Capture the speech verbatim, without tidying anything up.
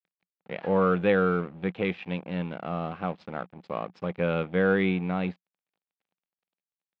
Yeah. Or they're vacationing in a house in Arkansas. It's like a very nice